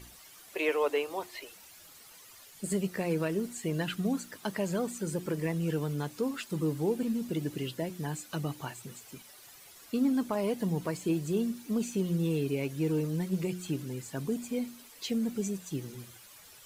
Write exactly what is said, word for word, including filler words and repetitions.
Природа эмоций. За века эволюции наш мозг оказался запрограммирован на то, чтобы вовремя предупреждать нас об опасности. Именно поэтому по сей день мы сильнее реагируем на негативные события, чем на позитивные.